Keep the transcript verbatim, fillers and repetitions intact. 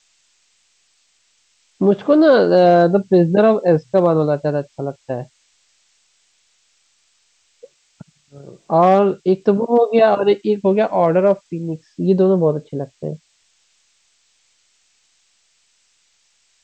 मुझको ना the prisoner of एazkaban वाला ज्यादा अच्छा लगता है। और एक तो वो हो गया, और एक हो गया ऑर्डर ऑफ फीनिक्स, ये दोनों बहुत अच्छे लगते हैं।